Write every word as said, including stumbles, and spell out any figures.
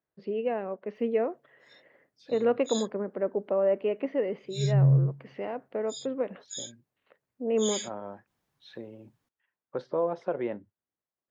siga o qué sé yo, es lo Sí. que como que me preocupa, o de aquí a que se decida o lo que sea, pero, pues, bueno, Sí. ni modo. Ay, sí. Pues todo va a estar bien.